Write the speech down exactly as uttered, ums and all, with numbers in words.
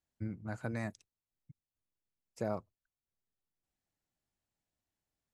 อืมนะครับเนี่ยจะ